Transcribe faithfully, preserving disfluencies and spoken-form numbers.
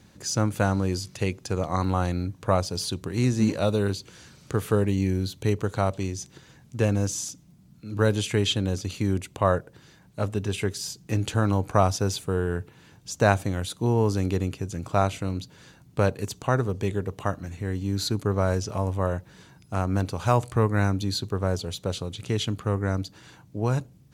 Some families take to the online process super easy. Mm-hmm. Others prefer to use paper copies. Dennis, registration is a huge part of the district's internal process for staffing our schools and getting kids in classrooms. But it's part of a bigger department here. You supervise all of our uh, mental health programs. You supervise our special education programs. What